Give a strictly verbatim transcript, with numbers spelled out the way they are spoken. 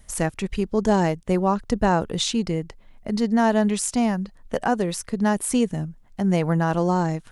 So after people died, they walked about as she did, and did not understand that others could not see them, and they were not alive.